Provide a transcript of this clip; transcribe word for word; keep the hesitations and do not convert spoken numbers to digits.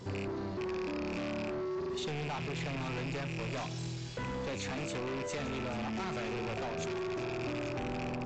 星云大师宣扬人间佛教，在全球建立了二百多个道场。